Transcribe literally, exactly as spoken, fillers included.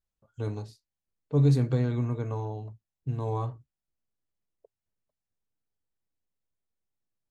frenas. Porque siempre hay alguno que no, no va.